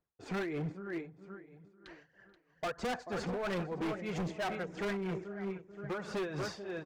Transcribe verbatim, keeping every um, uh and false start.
Three, three, three, three. Our text this morning will be Ephesians chapter three, verses